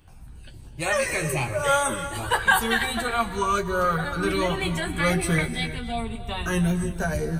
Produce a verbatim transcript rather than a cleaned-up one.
Yeah, so we're gonna join our vlog, uh, a little road trip. Project is already done. I know, you're tired.